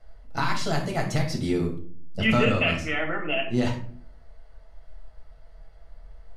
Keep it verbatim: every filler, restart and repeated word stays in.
Actually, I think I texted you. You did text me. I remember that. Yeah.